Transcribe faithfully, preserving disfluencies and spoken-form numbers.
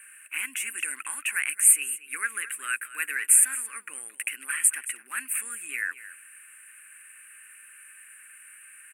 And Juvederm Ultra X C, your lip look, whether it's subtle or bold, can last up to one full year.